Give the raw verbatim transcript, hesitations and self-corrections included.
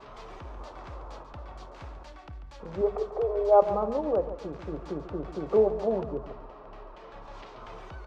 Если ты меня обманула, ты, ты, ты, ты, ты, то будет.